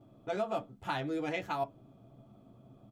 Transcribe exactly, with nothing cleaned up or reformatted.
แล้วก็แบบผายมือมาให้เขา